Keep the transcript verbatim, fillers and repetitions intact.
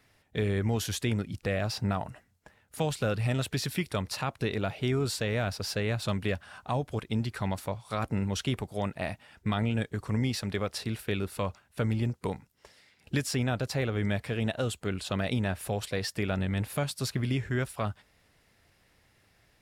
øh, mod systemet i deres navn. Forslaget det handler specifikt om tabte eller hævede sager, altså sager, som bliver afbrudt, inden de kommer for retten, måske på grund af manglende økonomi, som det var tilfældet for familien Bum. Lidt senere, der taler vi med Karina Adsbøl, som er en af forslagsstillerne, men først så skal vi lige høre fra